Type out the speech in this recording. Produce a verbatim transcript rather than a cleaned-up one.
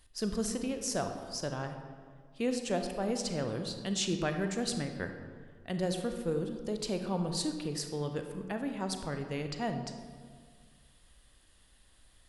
Simplicity itself, said I. He is dressed by his tailors, and she by her dressmaker. And as for food, they take home a suitcase full of it from every house party they attend.